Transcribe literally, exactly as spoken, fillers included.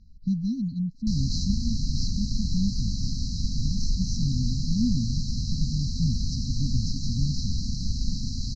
He then inferred thus deciding leading to the defense of the given situation.